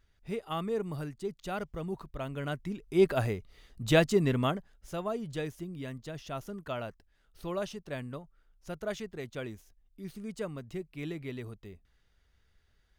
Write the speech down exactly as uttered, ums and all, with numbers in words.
हे आमेर महलचे चार प्रमुख प्रांगणातील एक आहे, ज्याचे निर्माण सवाई जय सिंग यांच्या शासनकाळात सोळाशे त्र्याण्णऊ सतराशे त्रेचाळीस इसवीच्या मध्ये केले गेले होते.